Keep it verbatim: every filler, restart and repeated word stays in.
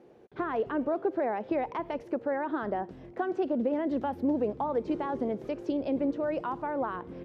Hi, I'm Brooke Caprera here at F X Caprera Honda. Come take advantage of us moving all the two thousand sixteen inventory off our lot.